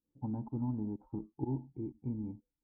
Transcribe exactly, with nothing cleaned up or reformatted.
en accolant les lettres O et Ñ.